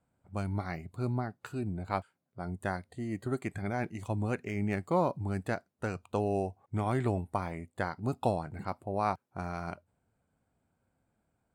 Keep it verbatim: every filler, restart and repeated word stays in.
ใหม่ๆเพิ่มมากขึ้นนะครับหลังจากที่ธุรกิจทางด้านอีคอมเมิร์ซเองเนี่ยก็เหมือนจะเติบโตน้อยลงไปจากเมื่อก่อนนะครับเพราะว่า